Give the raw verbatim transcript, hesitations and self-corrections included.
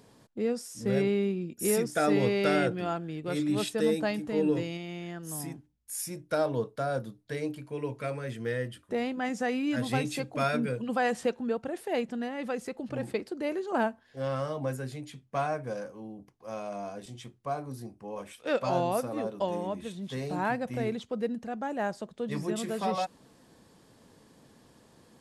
Eu não é? sei, Se eu está sei, meu lotado, amigo. Acho que eles você não têm está que colocar. Se entendendo. se está lotado, tem que colocar mais médico. Tem, mas aí A não vai ser gente com, paga. não vai ser com o meu prefeito, né? Aí vai ser com o prefeito deles lá. Ah, mas a gente paga o, a, a gente paga os impostos, É, paga o óbvio, salário óbvio, a deles, gente tem que paga para ter. eles poderem trabalhar. Só que eu estou Eu vou dizendo te da falar, gestão.